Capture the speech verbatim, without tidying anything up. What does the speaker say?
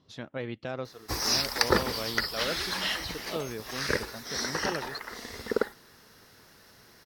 evitar o solucionar o ahí. La verdad que es un concepto de videojuego interesante, nunca lo he visto.